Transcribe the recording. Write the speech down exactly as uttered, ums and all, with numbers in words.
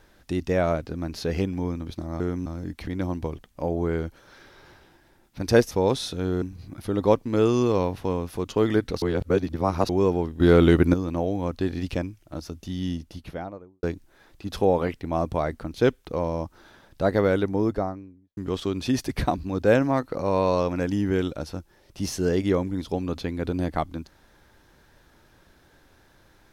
Det er der, at man ser hen mod, når vi snakker øh, kvindehåndbold. Og øh, fantastisk for os. Øh, jeg føler godt med og får, får trykket lidt. Og så, ja, hvad det, det var har stået, hvor vi bliver løbet ned ad Norge, og det er det, de kan. Altså, de, de kværner derudad. De tror rigtig meget på eget koncept, og der kan være lidt modgang. Vi har stået den sidste kamp mod Danmark, og men alligevel, altså, de sidder ikke i omklædningsrummet og tænker, den her kamp, den